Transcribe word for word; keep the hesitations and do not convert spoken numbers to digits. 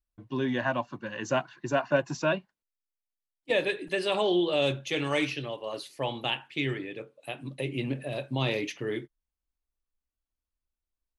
blew your head off a bit. Is that is that fair to say? Yeah, there's a whole uh, generation of us from that period at, in uh, my age group